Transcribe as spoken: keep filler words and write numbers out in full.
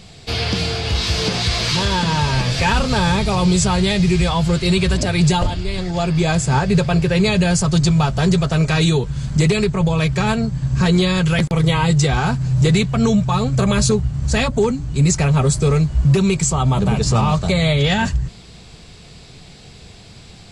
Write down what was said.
Nah, karena kalau misalnya di dunia off-road ini kita cari jalannya yang luar biasa, di depan kita ini ada satu jembatan, jembatan kayu. Jadi yang diperbolehkan hanya drivernya aja. Jadi penumpang termasuk saya pun ini sekarang harus turun demi keselamatan. Demi keselamatan. Oke ya.